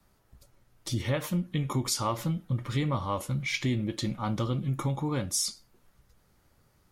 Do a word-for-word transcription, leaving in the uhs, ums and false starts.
Die Häfen in Cuxhaven und Bremerhaven stehen mit den anderen in Konkurrenz.